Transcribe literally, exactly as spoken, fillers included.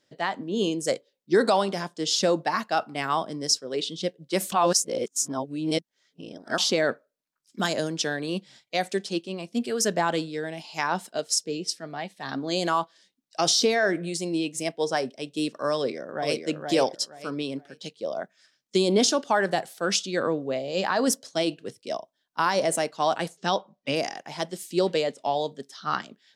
That means that you're going to have to show back up now in this relationship. It's no, we need to share my own journey after taking, I think it was about a year and a half of space from my family. And I'll, I'll share using the examples I, I gave earlier, right? Earlier, the right, guilt right, for me in right. particular. The initial part of that first year away, I was plagued with guilt. I, as I call it, I felt bad. I had the feel bads all of the time.